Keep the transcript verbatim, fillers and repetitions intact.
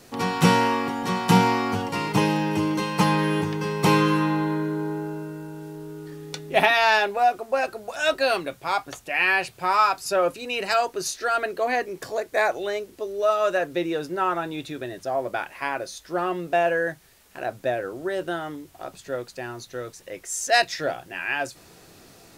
Yeah, and welcome, welcome, welcome to Papa Stash Pop. So if you need help with strumming, go ahead and click that link below. That video is not on YouTube, and it's all about how to strum better, how to have better rhythm, upstrokes, downstrokes, et cetera. Now, as